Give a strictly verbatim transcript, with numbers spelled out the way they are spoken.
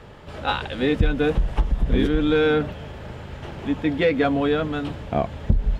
Nej, vet jag inte. Det är väl uh, lite geggamoja, men... Ja.